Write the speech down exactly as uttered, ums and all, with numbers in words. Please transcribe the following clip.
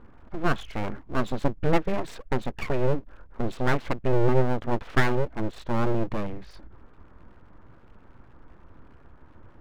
Austria was as oblivious as a queen whose life had been mingled with fine and stormy days.